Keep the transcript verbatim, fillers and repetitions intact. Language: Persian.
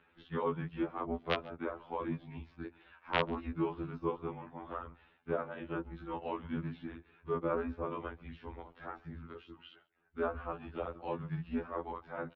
ژئولوژی هوا فقط در خارج نیست، هوای داخل ساختمان ها هم در حقیقت میتونه آلوده بشه و برای سلامتی شما تأثیر داشته باشه. در حقیقت آلودگی هوا ترکیب